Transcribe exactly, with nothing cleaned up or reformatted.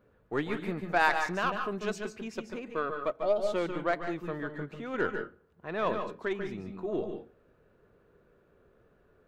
where you can fax not from just a piece of paper, but also directly from your computer. I know, it's crazy and cool.